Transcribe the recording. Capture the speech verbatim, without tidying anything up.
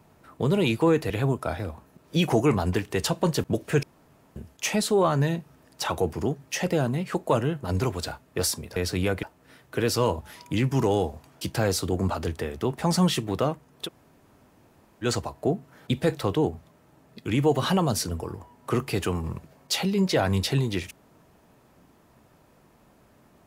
오늘은 이거에 대해 해볼까 해요. 이 곡을 만들 때 첫 번째 목표 최소한의 작업으로 최대한의 효과를 만들어보자 였습니다. 그래서 이야기 그래서 일부러 기타에서 녹음 받을 때에도 평상시보다 좀 올려서 받고 이펙터도 리버브 하나만 쓰는 걸로 그렇게 좀 챌린지 아닌 챌린지를